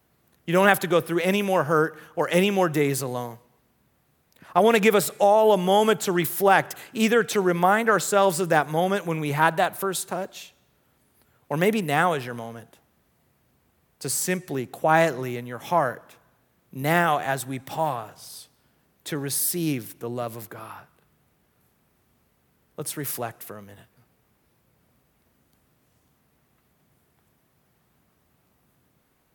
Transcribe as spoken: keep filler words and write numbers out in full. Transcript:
You don't have to go through any more hurt or any more days alone. I want to give us all a moment to reflect, either to remind ourselves of that moment when we had that first touch, or maybe now is your moment to simply, quietly in your heart, now as we pause, to receive the love of God. Let's reflect for a minute.